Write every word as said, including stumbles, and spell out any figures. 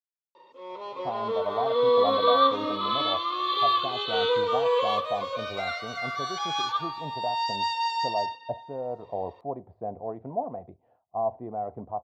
Time that a lot of people on the left, or even in the middle, have danced around to watch Jonathan interacting, and so this was his introduction to like a third or forty percent or even more maybe of the American population.